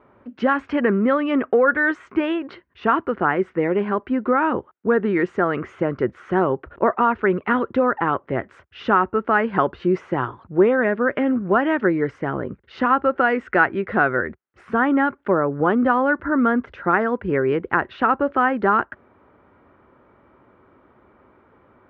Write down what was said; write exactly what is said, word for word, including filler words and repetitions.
Just hit a million orders stage? Shopify's there to help you grow. Whether you're selling scented soap or offering outdoor outfits, Shopify helps you sell. Wherever and whatever you're selling, Shopify's got you covered. Sign up for a one dollar per month trial period at shopify dot com.